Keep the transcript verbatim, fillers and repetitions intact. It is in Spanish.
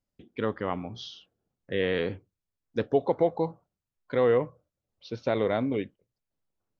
Creo que vamos eh, de poco a poco, creo yo, se está logrando y